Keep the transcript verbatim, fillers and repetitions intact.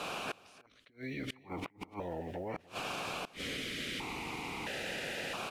Cercueil pour la plupart en bois.